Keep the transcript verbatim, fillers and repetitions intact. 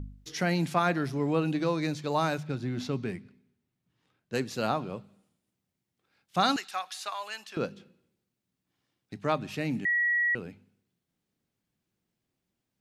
trained fighters were willing to go against Goliath because he was so big. David said, I'll go. Finally talked Saul into it. He probably shamed him, really.